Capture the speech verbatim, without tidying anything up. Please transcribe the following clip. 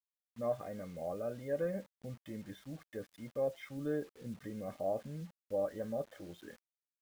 Nach einer Malerlehre und dem Besuch der Seebads-Schule in Bremerhaven war er Matrose.